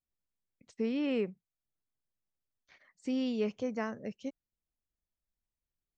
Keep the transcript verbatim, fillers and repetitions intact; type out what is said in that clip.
Sí, sí, es que ya, es que